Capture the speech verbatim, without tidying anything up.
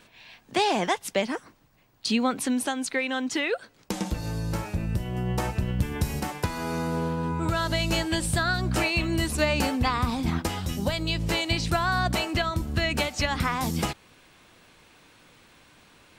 There, that's better. Do you want some sunscreen on too? Rubbing in the sun cream this way and that. When you finish rubbing, don't forget your hat.